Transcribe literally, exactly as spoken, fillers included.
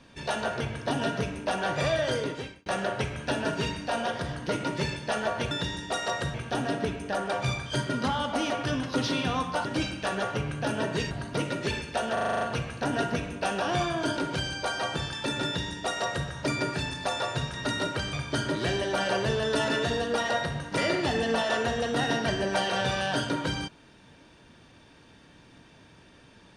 भाभी तुम खुशियों का धिकटन धिकटन धिक धिक धिकटन धिकटन धिकटन